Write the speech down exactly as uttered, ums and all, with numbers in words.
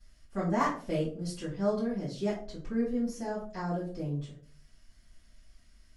From that fate, Mister Helder has yet to prove himself out of danger.